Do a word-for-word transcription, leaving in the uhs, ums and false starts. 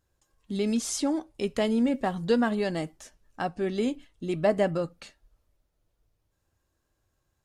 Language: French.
L'émission est animée par deux marionnettes, appelées les Badaboks.